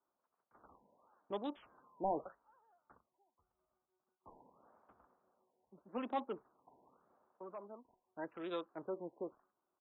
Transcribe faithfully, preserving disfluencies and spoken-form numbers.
No boost? Nice. Fully pumped him. Fully pumped him. Alright, here we go. I'm taking six.